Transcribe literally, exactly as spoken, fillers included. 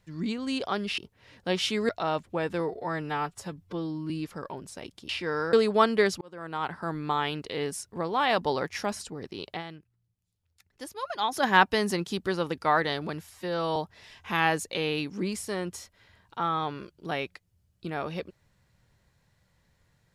really unsure. Like, she really of whether or not to believe her own psyche. She really wonders whether or not her mind is reliable or trustworthy. And this moment also happens in Keepers of the Garden when Phil has a recent, um, like, you know, hip.